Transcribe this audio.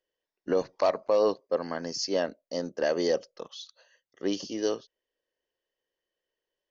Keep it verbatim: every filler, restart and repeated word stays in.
Los párpados permanecían entreabiertos, rígidos.